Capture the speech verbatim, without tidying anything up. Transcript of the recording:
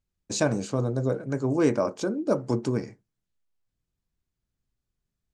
像你说的那个那个味道真的不对。